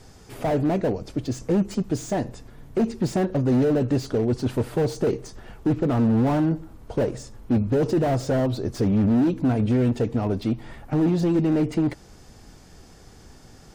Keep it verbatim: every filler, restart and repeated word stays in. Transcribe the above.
five megawatts, which is eighty percent. eighty percent of the Yola Disco, which is for four states, we put on one place. We built it ourselves. It's a unique Nigerian technology, and we're using it in eighteen